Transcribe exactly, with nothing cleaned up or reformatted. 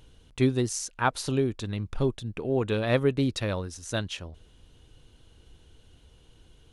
To this absolute and impotent order, every detail is essential.